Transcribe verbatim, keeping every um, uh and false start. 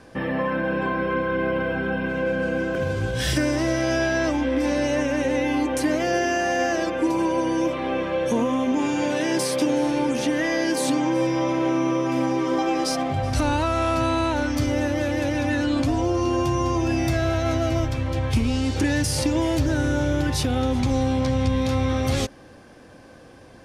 Impressionante amor.